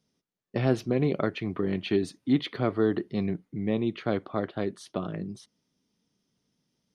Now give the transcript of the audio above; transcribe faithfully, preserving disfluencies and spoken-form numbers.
It has many arching branches, each covered in many tripartite spines.